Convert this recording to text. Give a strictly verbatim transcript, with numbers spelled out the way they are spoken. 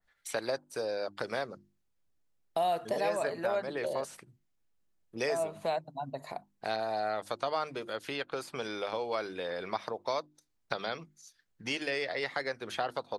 سلات آه، قمامة. اه التروق لازم اللي هو تعملي ال- فصل، اه لازم. فعلا عندك حق. آه فطبعا بيبقى فيه قسم اللي هو ال- المحروقات. تمام. دي اللي هي اي حاجة انت مش عارفة